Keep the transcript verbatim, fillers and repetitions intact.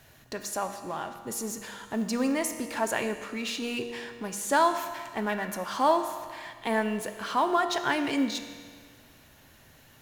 of self-love. This is, I'm doing this because I appreciate myself and my mental health and how much I'm enjoying